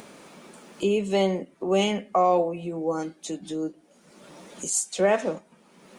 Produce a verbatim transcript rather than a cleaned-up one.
Even when all you want to do is travel?